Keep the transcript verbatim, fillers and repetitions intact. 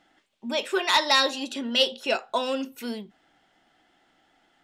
Which one allows you to make your own food?